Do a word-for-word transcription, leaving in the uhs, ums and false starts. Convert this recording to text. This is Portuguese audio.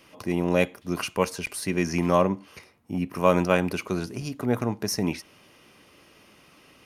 tem um leque de respostas possíveis enorme e provavelmente vai a muitas coisas. Ei, como é que eu não pensei nisto?